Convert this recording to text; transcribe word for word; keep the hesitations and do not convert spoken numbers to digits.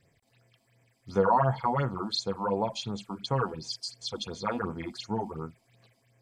There are, however, several options for tourists, such as Eiderwijk's Rover.